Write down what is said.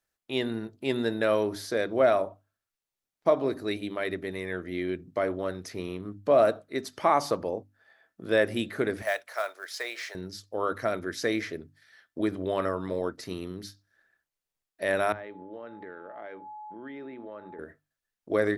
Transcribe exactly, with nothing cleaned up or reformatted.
in in the know said, well, publicly he might have been interviewed by one team, but it's possible that he could have had conversations or a conversation with one or more teams. And I wonder, I really wonder whether